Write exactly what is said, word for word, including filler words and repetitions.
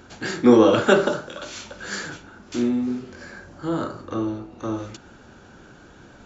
no lah mm !huh! uh uh